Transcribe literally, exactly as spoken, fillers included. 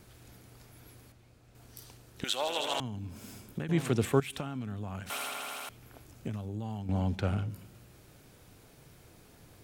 who's all alone, maybe for the first time in her life in a long, long time.